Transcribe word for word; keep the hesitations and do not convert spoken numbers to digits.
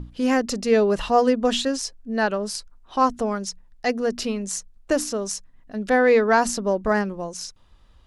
He had to deal with holly bushes, nettles, hawthorns, eglantines, thistles, and very irascible brambles.